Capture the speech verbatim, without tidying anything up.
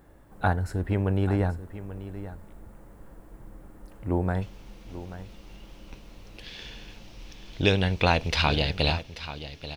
อ่านหนังสือพิมพ์วันนี้หรือยังรู้ไหมรู้ไหมเรื่องนั้นกลายเป็นข่าวใหญ่ไปแล้ว